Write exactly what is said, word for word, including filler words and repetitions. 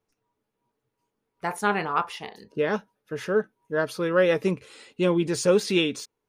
that's not an option. Yeah, for sure. You're absolutely right. I think, you know, we dissociate